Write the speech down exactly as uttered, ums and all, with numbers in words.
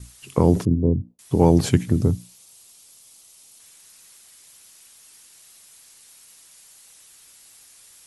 altından doğal şekilde.